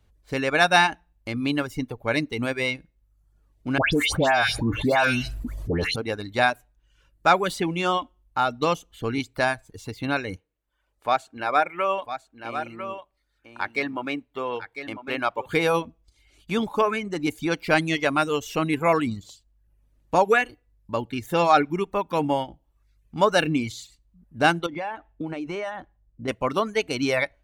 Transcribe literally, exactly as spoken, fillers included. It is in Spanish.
Celebrada en mil novecientos cuarenta y nueve, una fecha crucial de la historia del jazz, Powell se unió a dos solistas excepcionales, Fats Navarro, Fats Navarro en, en aquel momento aquel en momento, pleno apogeo, y un joven de dieciocho años llamado Sonny Rollins. Powell bautizó al grupo como Modernists, dando ya una idea de por dónde quería